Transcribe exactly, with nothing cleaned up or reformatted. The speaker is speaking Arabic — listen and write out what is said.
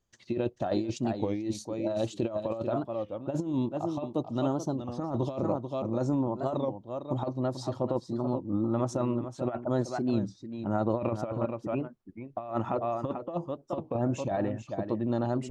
كتيره تعيشني كويس، اشتري عقارات. انا لازم اخطط ان انا مثلا عشان هتغرب، لازم اتغرب اكون حاطط لنفسي خطط لمثلا سبع ثمان سنين انا هتغرب سبع سنين. اه انا حاطط خطه خطه همشي عليها. الخطه دي ان انا همشي